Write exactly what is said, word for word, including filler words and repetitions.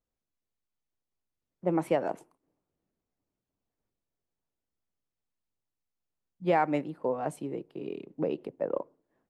Demasiadas. Ya me dijo así de que, güey, qué pedo.